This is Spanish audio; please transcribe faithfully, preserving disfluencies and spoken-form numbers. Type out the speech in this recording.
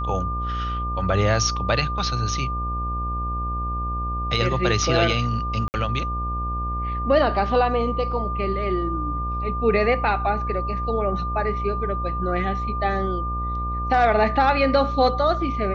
con, con varias, con varias cosas así. ¿Hay Qué algo rico, parecido allá ¿verdad? en, en Colombia? Bueno, acá solamente como que el, el, el puré de papas creo que es como lo más parecido, pero pues no es así tan... O sea, la verdad estaba viendo fotos y se